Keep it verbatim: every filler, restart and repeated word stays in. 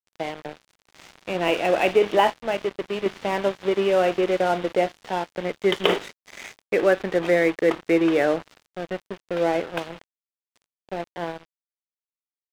sandals. And I, I, I did, last time I did the beaded sandals video, I did it on the desktop, and it didn't, it wasn't a very good video. So this is the right one. But, um,